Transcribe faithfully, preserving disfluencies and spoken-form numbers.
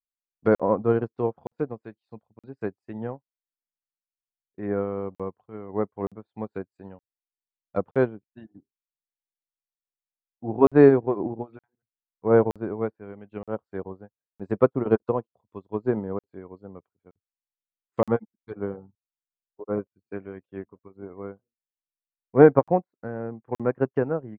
Bah, en dans les restaurants français, dans celles qui sont proposées, ça va être saignant et heu, bah, après, heu, ouais, pour le bœuf, moi, ça va être saignant. Après, je sais ou rosé ro ou rosé. Ouais, rosé, ouais, c'est medium rare, c'est rosé. Mais c'est pas tous les restaurants qui proposent rosé, mais ouais, c'est rosé ma préférée. Enfin, même si c'est le ouais, c'est celle, heu, qui est proposée, ouais. Ouais, par contre, heu, pour le magret de canard, il